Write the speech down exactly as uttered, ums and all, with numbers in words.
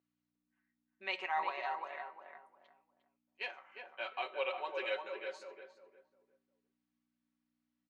making our way out there. Yeah, yeah. Uh, I, what, one thing I've noticed